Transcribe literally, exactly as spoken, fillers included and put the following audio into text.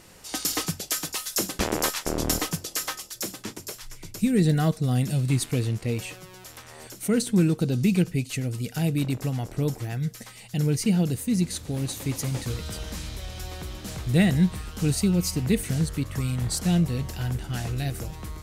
Here is an outline of this presentation. First, we'll look at the bigger picture of the I B Diploma program and we'll see how the physics course fits into it. Then, we'll see what's the difference between standard and higher level.